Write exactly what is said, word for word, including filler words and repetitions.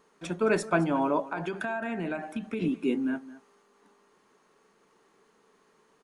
calciatore spagnolo a giocare nella Tippeligaen.